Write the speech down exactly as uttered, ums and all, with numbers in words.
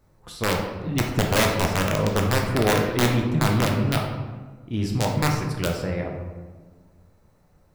också riktigt bra. Och de här två är lite mer jämna i smakmässigt skulle jag säga.